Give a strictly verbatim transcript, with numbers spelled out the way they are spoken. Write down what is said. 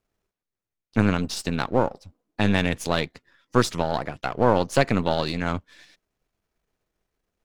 And then I'm just in that world. And then it's like, first of all, I got that world. Second of all, you know,